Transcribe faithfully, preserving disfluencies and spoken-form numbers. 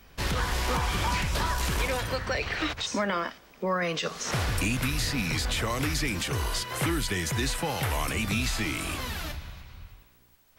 You don't look like cops. We're not. We're angels. A B C's Charlie's Angels. Thursdays this fall on A B C.